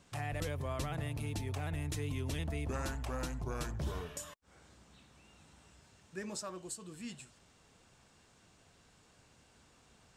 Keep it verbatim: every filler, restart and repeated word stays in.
Had a river running, keep you gunning till you empty. Bang, bang, bang, bang. Daí, moçada, gostou do vídeo?